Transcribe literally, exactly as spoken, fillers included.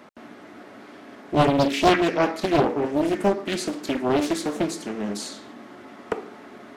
والنشيد التي وهو musical piece of the voices of instruments.